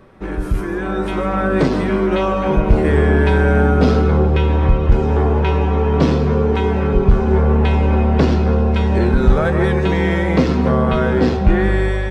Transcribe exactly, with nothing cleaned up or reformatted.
It feels like you don't care. Enlighten me, my dear.